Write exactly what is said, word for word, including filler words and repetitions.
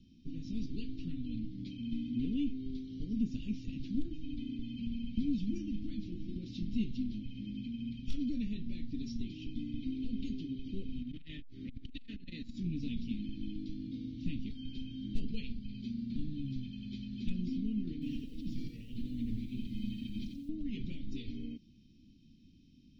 Yes, how's lip trembling? Really? All his ice edge worth? He was really grateful for what she did, you know. I'm gonna head back to the station. I'll get the report on Maya and get out of there as soon as I can. Thank you. Oh, wait. Um, I was wondering how much is Dale going to be? Don't worry about Dale.